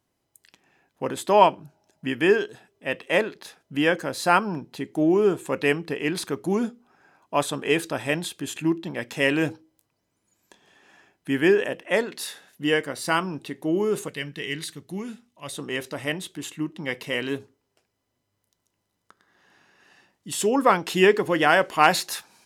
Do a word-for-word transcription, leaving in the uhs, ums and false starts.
hvor det står, vi ved, at alt virker sammen til gode for dem, der elsker Gud, og som efter hans beslutning er kaldet. Vi ved, at alt virker sammen til gode for dem, der elsker Gud, og som efter hans beslutning er kaldet. I Solvang Kirke, hvor jeg er præst,